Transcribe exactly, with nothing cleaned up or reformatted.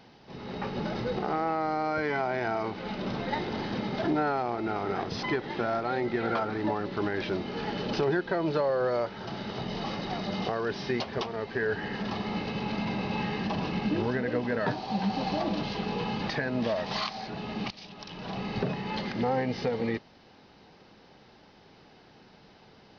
I, I have. No, no, no. Skip that. I ain't giving out any more information. So here comes our uh, our receipt coming up here. And we're gonna go get our ten bucks. nine seventy.